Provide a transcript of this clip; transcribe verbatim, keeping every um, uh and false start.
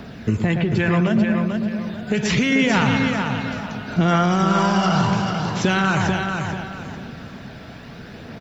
Thank you, gentlemen. gentlemen. It's here. Ah, Zach.